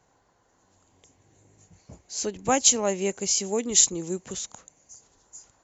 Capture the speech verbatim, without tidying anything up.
судьба человека сегодняшний выпуск